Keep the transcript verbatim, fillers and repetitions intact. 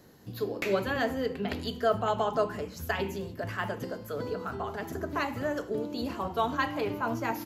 做，我真的是每一个包包都可以塞进一个它的这个折叠环保袋，这个袋子真的是无敌好装，它可以放下